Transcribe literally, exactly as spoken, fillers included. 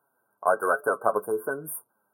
our director of publications.